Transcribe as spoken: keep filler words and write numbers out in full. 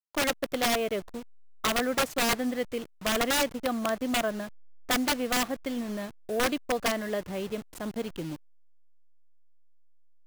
കുഴപ്പത്തിലായ രഘു അവളുടെ സ്വാതന്ത്ര്യത്തിൽ വളരെയധികം മതിമറന്ന് തന്റെ വിവാഹത്തിൽ നിന്ന് ഓടിപ്പോകാനുള്ള ധൈര്യം സംഭരിക്കുന്നു.